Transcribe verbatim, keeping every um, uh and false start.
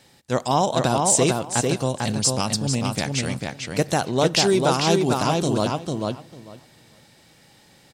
They're all They're about all safe, about ethical, ethical, and responsible, and responsible manufacturing. manufacturing. Get that luxury, Get that luxury vibe, vibe without, without the luxury.